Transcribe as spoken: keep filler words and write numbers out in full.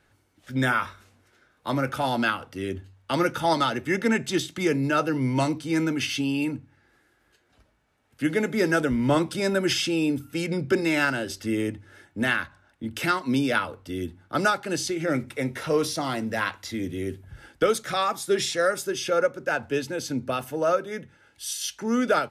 Nah, I'm going to call him out, dude. I'm going to call him out. If you're going to just be another monkey in the machine, if you're going to be another monkey in the machine feeding bananas, dude, nah, you count me out, dude. I'm not going to sit here and, and co-sign that too, dude. Those cops, those sheriffs that showed up at that business in Buffalo, dude, screw that